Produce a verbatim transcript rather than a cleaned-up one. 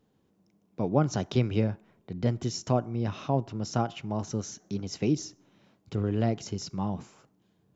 but once I came here the dentist taught me how to massage muscles in his face to relax his mouth